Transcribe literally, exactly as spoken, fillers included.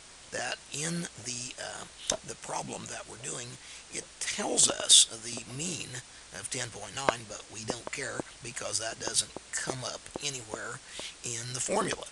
that in the uh, the problem that we're doing, it tells us the mean of ten point nine, but we don't care because that doesn't come up anywhere in the formula.